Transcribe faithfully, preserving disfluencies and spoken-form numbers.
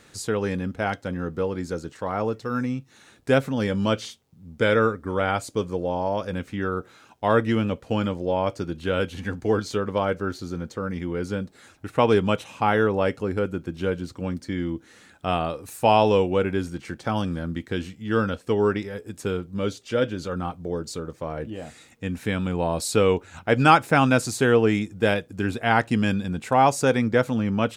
necessarily an impact on your abilities as a trial attorney. Definitely a much better grasp of the law. And if you're arguing a point of law to the judge and you're board certified versus an attorney who isn't, there's probably a much higher likelihood that the judge is going to uh, follow what it is that you're telling them, because you're an authority. To most judges are not board certified yeah. in family law. So I've not found necessarily that there's acumen in the trial setting. Definitely much